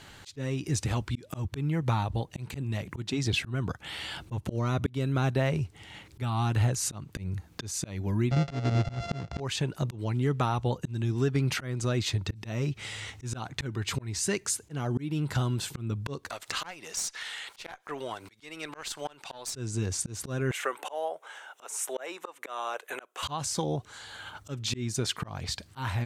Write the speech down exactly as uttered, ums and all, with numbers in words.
Today is to help you open your Bible and connect with Jesus. Remember, before I begin my day, God has something to say. We're reading a portion of the one-year Bible in the New Living Translation. Today is October twenty-sixth, and our reading comes from the book of Titus, chapter one. Beginning in verse one, Paul says this. This letter is from Paul, a slave of God, an apostle of Jesus Christ. I have